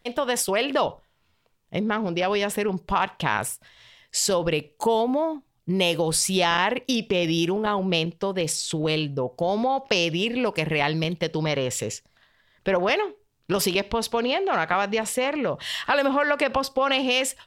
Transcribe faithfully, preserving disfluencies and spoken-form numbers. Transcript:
de sueldo. Es más, un día voy a hacer un podcast sobre cómo negociar y pedir un aumento de sueldo, cómo pedir lo que realmente tú mereces. Pero bueno, lo sigues posponiendo, no acabas de hacerlo. A lo mejor lo que pospones es